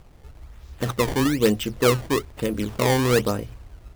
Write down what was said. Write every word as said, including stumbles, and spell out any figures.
especially when cheaper food can be found nearby.